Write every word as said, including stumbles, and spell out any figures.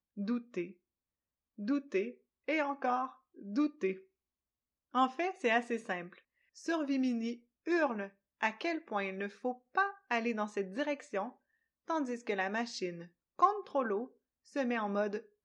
douter, douter et encore douter. En fait, c'est assez simple. Survimini hurle à quel point il ne faut pas aller dans cette direction, tandis que la machine Controllo se met en mode